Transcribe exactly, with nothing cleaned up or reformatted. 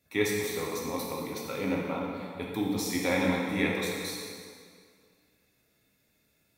keskusteltaisiin nostalgiasta enemmän ja tultaisiin siitä enemmän tietoiseksi.